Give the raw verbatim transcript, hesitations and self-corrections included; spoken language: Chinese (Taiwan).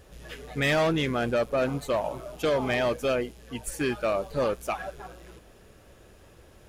没有你们的奔走，就没有这一次的特展。